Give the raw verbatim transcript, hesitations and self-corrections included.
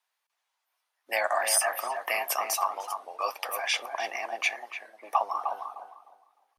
There are several dance ensembles, both professional and amateur, in Palana.